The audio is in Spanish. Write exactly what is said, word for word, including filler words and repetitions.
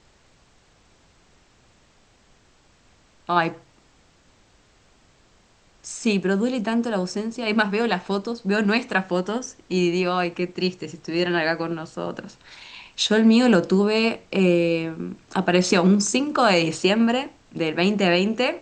Ay, sí, pero duele tanto la ausencia. Además, veo las fotos, veo nuestras fotos y digo, ay, qué triste si estuvieran acá con nosotros. Yo el mío lo tuve, eh, apareció un cinco de diciembre del dos mil veinte